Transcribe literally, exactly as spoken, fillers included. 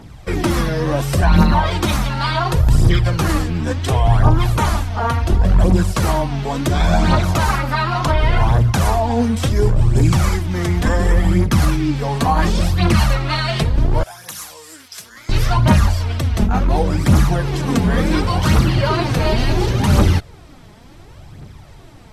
Hear a sound, see them in the dark. I know there's someone there. Why don't you leave me, baby? You're right. But I'm always quick to rage.